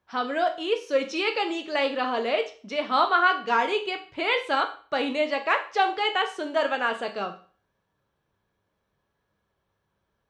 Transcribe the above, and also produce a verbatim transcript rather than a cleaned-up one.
हमरो ई सोचिये क नीक लागि रहल अछि जे हम अहाँक गाड़ीकेँ फेरसँ पहिने जकाँ चमकैत आ सुन्दर बना सकब।